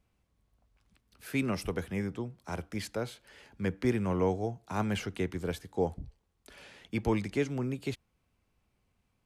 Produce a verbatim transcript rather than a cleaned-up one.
Φίνος στο παιχνίδι του, αρτίστας, με πύρινο λόγο, άμεσο και επιδραστικό. Οι πολιτικές μου νίκες